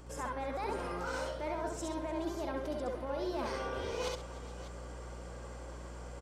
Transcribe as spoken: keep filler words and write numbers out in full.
A perder, pero siempre me dijeron que yo podía.